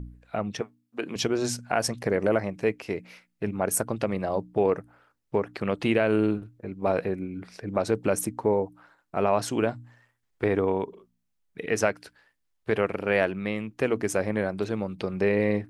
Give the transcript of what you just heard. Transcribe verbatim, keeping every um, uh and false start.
a muchas, muchas veces hacen creerle a la gente de que el mar está contaminado por, porque uno tira el, el, va- el- el vaso de plástico a la basura, pero, exacto, pero realmente lo que está generando ese montón de,